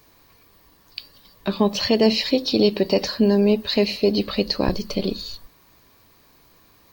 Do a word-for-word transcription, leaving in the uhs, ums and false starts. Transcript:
Rentré d'Afrique, il est peut-être nommé préfet du prétoire d'Italie.